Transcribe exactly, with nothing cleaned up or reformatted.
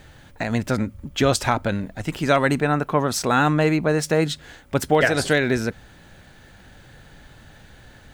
I mean, it doesn't just happen. I think he's already been on the cover of Slam maybe by this stage, but Sports yes. Illustrated is a